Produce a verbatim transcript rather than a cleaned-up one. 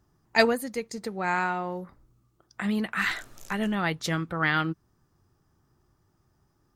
I was addicted to WoW. I mean, I, I don't know. I jump around.